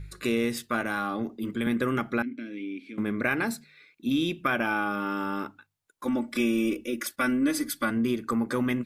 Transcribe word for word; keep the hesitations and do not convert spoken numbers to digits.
que es para u- implementar una planta de geomembranas y para como que expandir, no es expandir, como que aumentar